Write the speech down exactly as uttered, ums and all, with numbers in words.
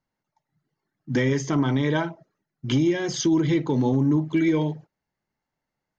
De esta manera, Guía surge como un núcleo